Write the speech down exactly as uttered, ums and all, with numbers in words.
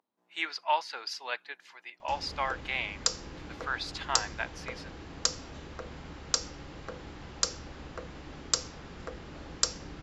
He was also selected for the All-Star Game for the first time that season.